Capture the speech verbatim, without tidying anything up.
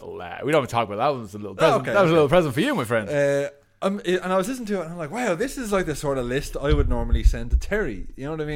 We don't talk about that. That was a little present. Oh, okay, that was okay. a little present for you, my friend. Uh, um, and I was listening to it, and I'm like, wow, this is like the sort of list I would normally send to Terry. You know what I mean?